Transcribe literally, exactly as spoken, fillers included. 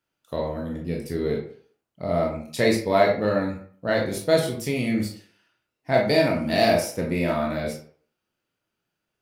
call. We're going to get to it. Um, Chase Blackburn, right? The special teams have been a mess, to be honest.